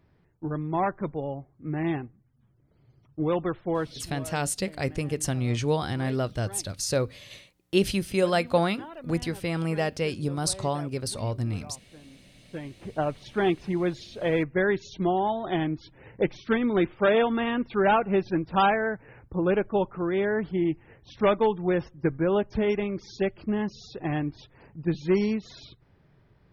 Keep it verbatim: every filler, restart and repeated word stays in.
remarkable man. Wilberforce. It's fantastic. I think it's unusual, and I love that stuff. So if you feel like going with your family that day, you must call and give us all the names. Think of strength. He was a very small and extremely frail man throughout his entire political career. He struggled with debilitating sickness and disease.